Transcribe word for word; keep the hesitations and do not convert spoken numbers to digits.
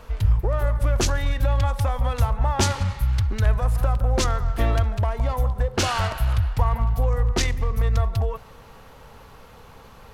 Work for freedom, a travel a mar. Never stop work till them buy out the bar. From poor people, me no boat.